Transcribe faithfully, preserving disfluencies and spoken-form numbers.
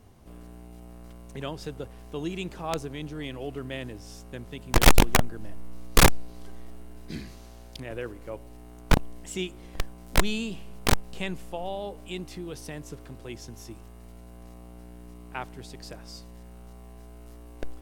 You know, said the, the leading cause of injury in older men is them thinking they're still younger men. Yeah, there we go. See, we can fall into a sense of complacency after success.